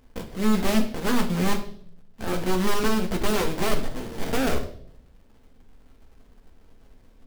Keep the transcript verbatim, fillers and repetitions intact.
You don't believe me? I'll give you leave to go and get it.